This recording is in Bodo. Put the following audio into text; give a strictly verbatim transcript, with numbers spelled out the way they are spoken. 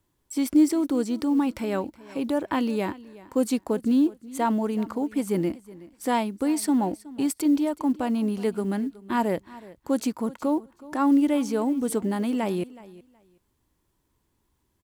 जिस्निजौ द'जिद' मायथाइयाव, हैदर आलीआ क'झिक'डनि जाम'रिनखौ फेजेनो, जाय बै समाव ईस्ट इन्डिया कम्पानीनि लोगोमोन आरो क'झिक'डखौ गावनि रायजोआव बोजबनानै लायो।